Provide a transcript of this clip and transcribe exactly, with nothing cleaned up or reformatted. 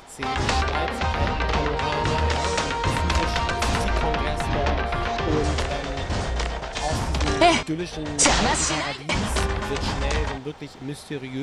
zehn bereits gehalten in Yokohama, ja, Physisch-Physik-Kongress dort und ähm, aus diesem idyllischen Paradies wird schnell dann wirklich mysteriös.